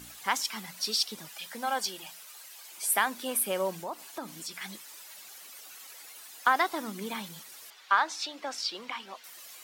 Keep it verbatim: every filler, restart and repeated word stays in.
確かな知識とテクノロジーで資産形成をもっと身近に。あなたの未来に安心と信頼を。